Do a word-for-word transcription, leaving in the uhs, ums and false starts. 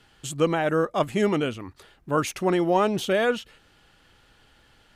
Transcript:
the matter of humanism. Verse twenty-one says,